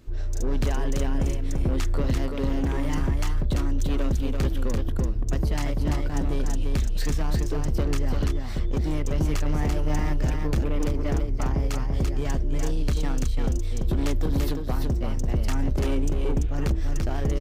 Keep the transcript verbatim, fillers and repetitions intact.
उजाले में मुझको है ढूंढाया, चांद की रोशनी तुझको बच्चा एक मौका दे, उसके साथ साथ चल जा, इतने पैसे कमाएगा घर को पूरे ले जा पाएगा। याद मेरी शान शान सुन ले तो जुबान पे पहचान तेरी ऊपर साले